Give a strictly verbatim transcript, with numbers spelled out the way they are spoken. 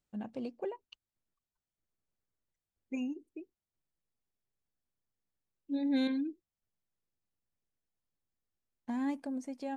¿Una película? Sí, sí. Ujú. Ay, ¿cómo se llama?